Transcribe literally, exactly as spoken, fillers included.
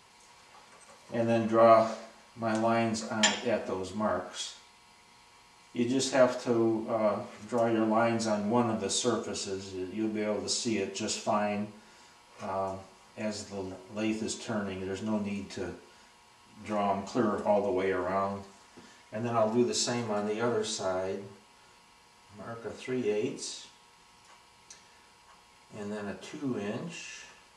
and then draw my lines on it at those marks. You just have to uh, draw your lines on one of the surfaces. You'll be able to see it just fine uh, as the lathe is turning. There's no need to draw them clear all the way around. And then I'll do the same on the other side. Mark a three eighths and then a two inch